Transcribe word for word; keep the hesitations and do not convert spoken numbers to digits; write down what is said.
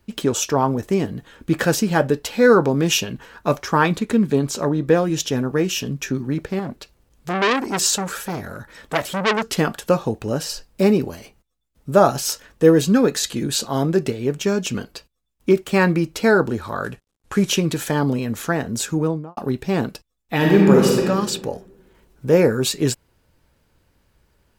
Ezekiel strong within because he had the terrible mission of trying to convince a rebellious generation to repent. The Lord is so fair that he will attempt the hopeless anyway. Thus, there is no excuse on the day of judgment. It can be terribly hard preaching to family and friends who will not repent and embrace the gospel. Theirs is